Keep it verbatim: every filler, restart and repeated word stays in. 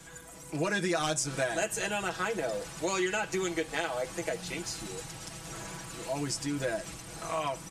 What are the odds of that? Let's end on a high note. Well, you're not doing good now. I think I jinxed you. You always do that. Oh.